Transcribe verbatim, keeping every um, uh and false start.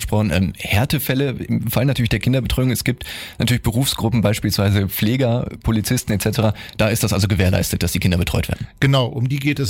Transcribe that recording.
Ähm, Härtefälle im Fall natürlich der Kinderbetreuung. Es gibt natürlich Berufsgruppen, beispielsweise Pfleger, Polizisten et cetera. Da ist das also gewährleistet, dass die Kinder betreut werden. Genau, um die geht es